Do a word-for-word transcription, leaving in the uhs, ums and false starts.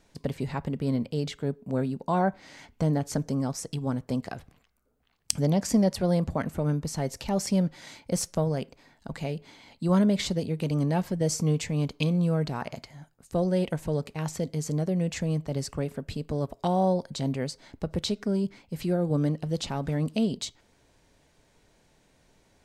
But if you happen to be in an age group where you are, then that's something else that you want to think of. The next thing that's really important for women besides calcium is folate, okay? You want to make sure that you're getting enough of this nutrient in your diet. Folate or folic acid is another nutrient that is great for people of all genders, but particularly if you're a woman of the childbearing age.